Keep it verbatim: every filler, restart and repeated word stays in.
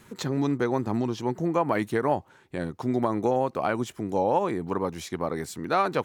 장문 백 원, 단문 오십 원, 콩과 마이케로 예, 궁금한 거 또 알고 싶은 거 예, 물어봐 주시기 바라겠습니다. 자,